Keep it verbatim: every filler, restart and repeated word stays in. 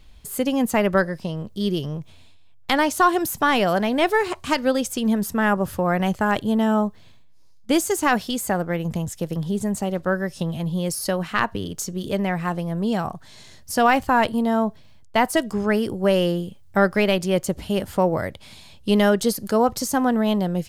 sitting inside a Burger King eating, and I saw him smile, and I never had really seen him smile before. And I thought, you know, this is how he's celebrating Thanksgiving. He's inside a Burger King, and he is so happy to be in there having a meal. So I thought, you know, that's a great way or a great idea to pay it forward. You know, just go up to someone random. If